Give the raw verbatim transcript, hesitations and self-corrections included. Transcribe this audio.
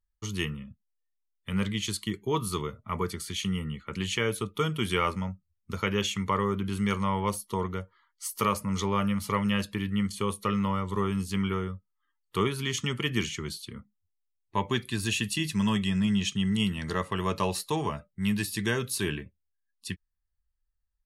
обсуждения. Энергические отзывы об этих сочинениях отличаются то энтузиазмом, доходящим порою до безмерного восторга, страстным желанием сравнять перед ним все остальное вровень с землею, то излишнюю придирчивостью. Попытки защитить многие нынешние мнения графа Льва Толстого не достигают цели.